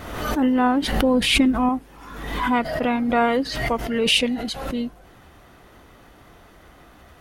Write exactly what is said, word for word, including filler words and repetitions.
A large portion of Haparanda's population speak